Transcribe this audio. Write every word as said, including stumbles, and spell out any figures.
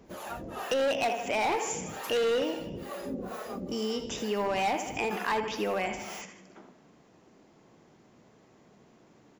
A X S, A E T O S, and I P O S.